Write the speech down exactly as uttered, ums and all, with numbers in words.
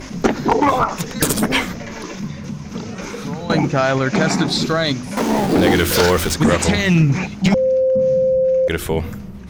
Rolling, Kyler. Test of strength. Negative four if it's grapple. Ten. You Negative four.